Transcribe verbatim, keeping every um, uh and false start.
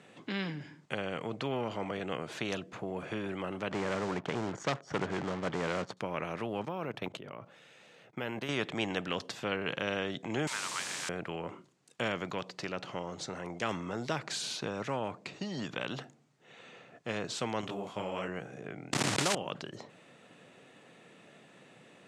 Mm. Uh, och då har man ju något fel på hur man värderar olika insatser och hur man värderar att spara råvaror, tänker jag. Men det är ju ett minne blott, för uh, nu har jag då övergått till att ha en sån här gammeldags uh, rakhyvel uh, som man då har uh, blad i.